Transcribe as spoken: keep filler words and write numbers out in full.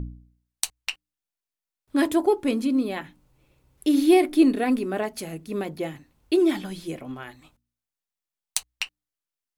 Ng'ato kopenji niya, iyier kind rangi marachar gi majan, inyalo yiero mane?